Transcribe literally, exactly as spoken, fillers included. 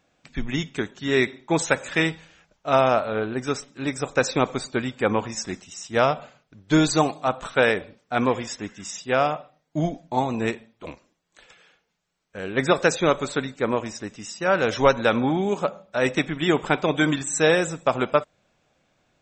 public qui est consacré à l'exhortation apostolique à Amoris Laetitia. Deux ans après Amoris Laetitia, où en est-on? L'exhortation apostolique à Amoris Laetitia, la joie de l'amour, a été publiée au printemps deux mille seize par le pape